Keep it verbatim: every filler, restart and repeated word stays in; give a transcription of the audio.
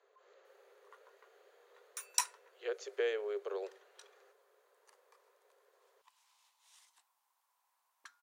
Я тебя и выбрал.